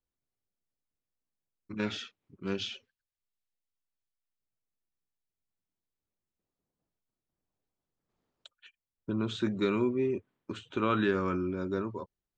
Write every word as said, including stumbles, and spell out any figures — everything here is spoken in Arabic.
ماشي ماشي. في النص الجنوبي، أستراليا ولا جنوب أفريقيا؟